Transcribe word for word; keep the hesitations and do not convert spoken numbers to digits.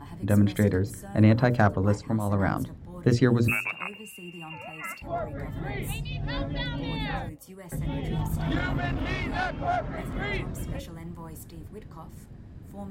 demonstrators, and anti-capitalists from all around. This year was oversee the enclave's temporary governance. U S Secretary of State, President Trump's Special Envoy Steve Witkoff,